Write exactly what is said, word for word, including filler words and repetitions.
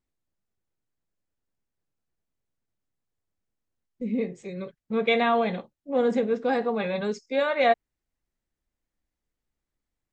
Sí, no, no que nada bueno. Uno siempre escoge como el menos peor y